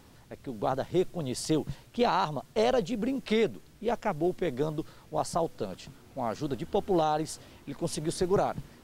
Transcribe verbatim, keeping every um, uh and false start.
é que o guarda reconheceu que a arma era de brinquedo e acabou pegando o assaltante. Com a ajuda de populares, ele conseguiu segurar.